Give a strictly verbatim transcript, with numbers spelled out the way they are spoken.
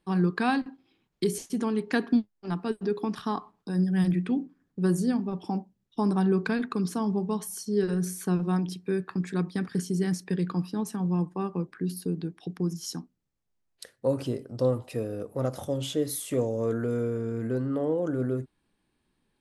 dans le local. Et si dans les quatre mois, on n'a pas de contrat euh, ni rien du tout, vas-y, on va prendre, prendre un local. Comme ça, on va voir si euh, ça va un petit peu, comme tu l'as bien précisé, inspirer confiance et on va avoir euh, plus de propositions. Ok, donc euh, on a tranché sur le, le nom, le,